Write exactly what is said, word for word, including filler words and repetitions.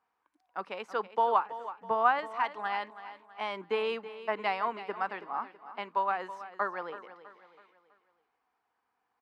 Okay, so okay, Boaz. So Boaz. Boaz had land, and they, and Naomi, the mother-in-law, and Boaz are related.